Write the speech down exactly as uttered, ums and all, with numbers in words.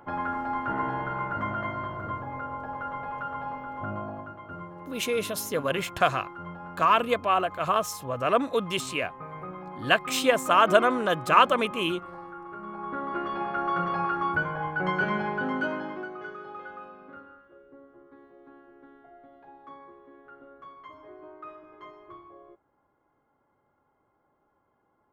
विशेषस्य वरिष्ठः कार्यपालकः स्वदलम् उद्दिश्य लक्ष्यसाधनं न जातमिति